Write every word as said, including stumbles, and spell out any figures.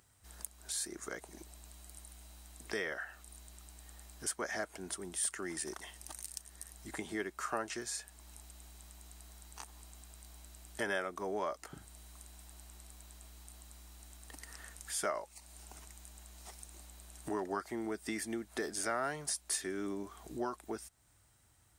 Let's see if I can. There. That's what happens when you squeeze it. You can hear the crunches, and that'll go up. So we're working with these new designs to work with